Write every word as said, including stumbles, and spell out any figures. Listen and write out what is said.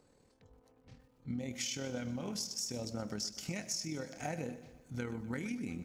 Make sure that most sales members can't see or edit the rating